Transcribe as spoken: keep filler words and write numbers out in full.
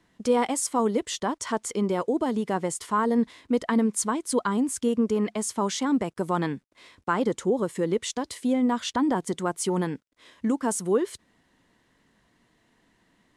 Der S V Lippstadt hat in der Oberliga Westfalen mit einem zwei zu eins gegen den S V Schermbeck gewonnen. Beide Tore für Lippstadt fielen nach Standardsituationen. Lukas Wulff